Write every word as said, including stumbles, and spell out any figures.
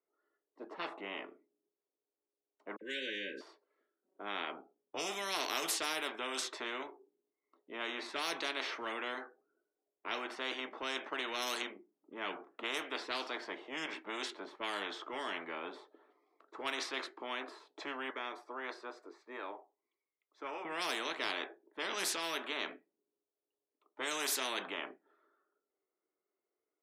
It's a tough game. It really is. Um, overall, outside of those two, you know, you saw Dennis Schroeder. I would say he played pretty well. He, you know, gave the Celtics a huge boost as far as scoring goes. twenty-six points, two rebounds, three assists, a steal. So overall, you look at it, fairly solid game. Fairly solid game.